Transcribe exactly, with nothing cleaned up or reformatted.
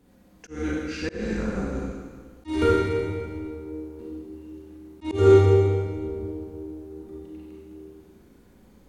Töne schnell hintereinander.